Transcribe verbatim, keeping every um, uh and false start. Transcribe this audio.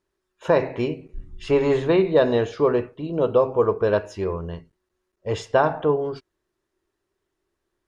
Fatty si risveglia nel suo lettino dopo l'operazione: è stato un